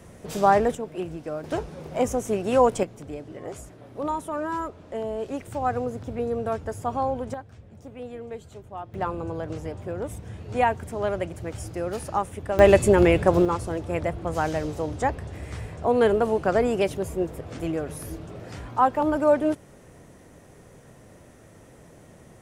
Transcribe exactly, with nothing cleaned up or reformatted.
İtibariyle çok ilgi gördü. Esas ilgiyi o çekti diyebiliriz. Bundan sonra e, ilk fuarımız iki bin yirmi dörtte saha olacak. iki bin yirmi beş için fuar planlamalarımızı yapıyoruz. Diğer kıtalara da gitmek istiyoruz. Afrika ve Latin Amerika bundan sonraki hedef pazarlarımız olacak. Onların da bu kadar iyi geçmesini diliyoruz. Arkamda gördüğünüz